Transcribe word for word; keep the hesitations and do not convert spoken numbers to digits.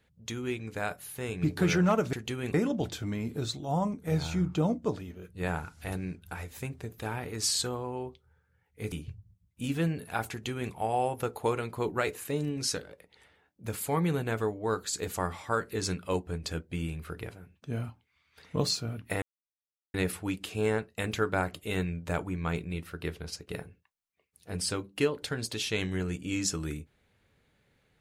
doing that thing. Because you're not av- you're doing available to me as long as yeah. you don't believe it. Yeah. And I think that that is so itty. Even after doing all the quote unquote right things, the formula never works if our heart isn't open to being forgiven. Yeah. Well said. And if we can't enter back in that we might need forgiveness again. And so guilt turns to shame really easily